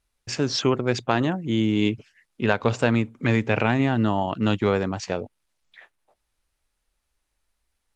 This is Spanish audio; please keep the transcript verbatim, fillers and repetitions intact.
Es el sur de España y, y la costa mi- mediterránea no, no llueve demasiado.